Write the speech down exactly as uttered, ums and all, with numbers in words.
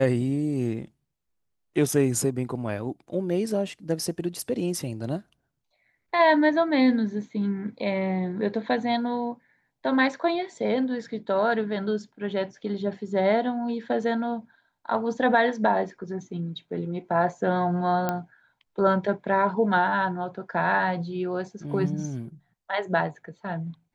Aí, eu sei, sei bem como é. O- Um mês eu acho que deve ser período de experiência ainda, né? É, mais ou menos, assim, é, eu tô fazendo, tô mais conhecendo o escritório, vendo os projetos que eles já fizeram e fazendo alguns trabalhos básicos, assim, tipo, ele me passa uma planta para arrumar no AutoCAD ou essas coisas Hum, mais básicas, sabe?